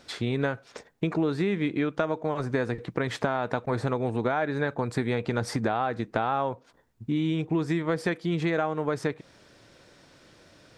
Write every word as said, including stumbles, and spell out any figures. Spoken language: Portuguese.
China. Inclusive, eu tava com umas ideias aqui pra gente estar tá, tá conhecendo alguns lugares, né? Quando você vier aqui na cidade e tal. E inclusive vai ser aqui em geral, não vai ser aqui